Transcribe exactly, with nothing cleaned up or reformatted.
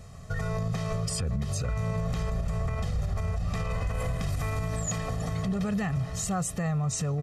Sedmica. Dobar dan, sastajemo se u